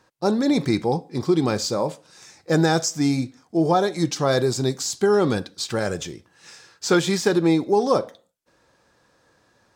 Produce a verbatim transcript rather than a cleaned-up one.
on many people, including myself, and that's the, well, why don't you try it as an experiment strategy? So she said to me, well, look,